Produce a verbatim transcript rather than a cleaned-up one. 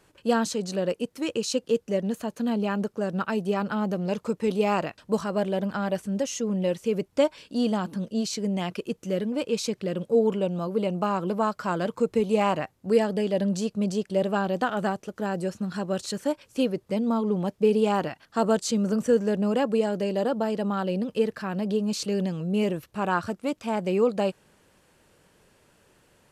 Ýaşaýjylara it we eşek etlerini satyn alýandyklaryny aýdýan adamlar köpelýär. Bu habarlaryň arasynda şu günler Sewitde ilatyň işigindäki itleriň we eşekleriň ogurlanmagy bilen bagly wakalar köpelýär. Bu ýagdaýlaryň jikme-jikleri barada Azatlyk radiosynyň habarçysy Sewitden maglumat berýär. Habarçymyzyň sözlerine görä bu ýagdaýlara Bayram Alynyň Erkana geňeşliginiň Merw, Parahat we Täze ýoldaý